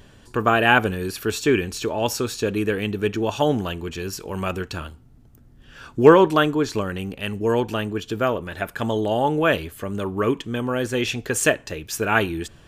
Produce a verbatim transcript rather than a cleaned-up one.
provide avenues for students to also study their individual home languages or mother tongue. World language learning and world language development have come a long way from the rote memorization cassette tapes that I used.